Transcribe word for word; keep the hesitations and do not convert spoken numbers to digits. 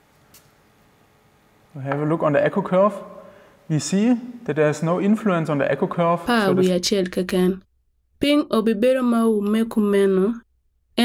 Have a look on the echo curve. We see that there's no influence on the echo curve. Pa so we achiel kaken. Ping obibero ma umekume no